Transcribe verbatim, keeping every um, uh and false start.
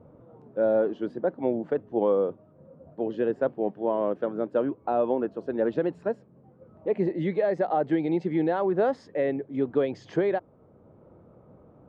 Euh, je sais pas comment vous faites pour, euh, pour gérer ça, pour pouvoir faire vos interviews avant d'être sur scène. Il n'y avait jamais de stress? Yeah, because you guys are doing an interview now with us and you're going straight up.